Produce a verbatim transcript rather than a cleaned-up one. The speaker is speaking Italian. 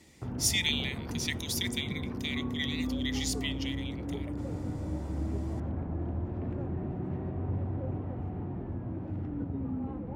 Si rallenta, si è costretti a rallentare oppure la natura ci spinge a rallentare.